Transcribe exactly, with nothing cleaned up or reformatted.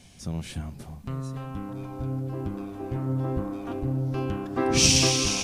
Sono shampoo. Shh.